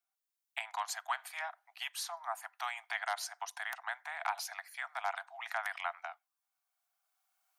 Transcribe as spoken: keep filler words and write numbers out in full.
En consecuencia, Gibson aceptó integrarse posteriormente a la selección de la República de Irlanda.